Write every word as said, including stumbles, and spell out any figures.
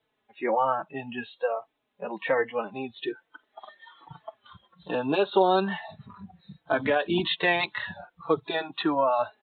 if you want, and just uh, it'll charge when it needs to. And this one, I've got each tank hooked into a